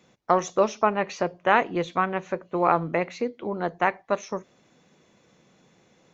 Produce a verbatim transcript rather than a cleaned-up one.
Els dos van acceptar i es van efectuar amb èxit un atac per sorpresa.